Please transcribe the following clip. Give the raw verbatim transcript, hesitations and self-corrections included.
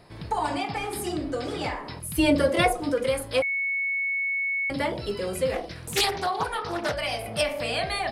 Ponete en sintonía. ciento tres punto tres F M y te gusta ciento uno punto tres F M